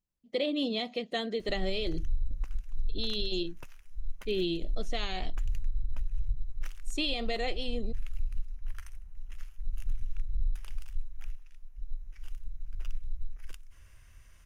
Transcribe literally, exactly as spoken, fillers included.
tres niñas que están detrás de él. Y sí, o sea, sí, en verdad, y